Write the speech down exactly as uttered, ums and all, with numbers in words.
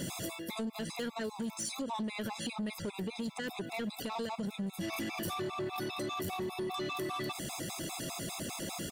On préfère la nourriture en air affirme être le véritable père de Carla Bruni.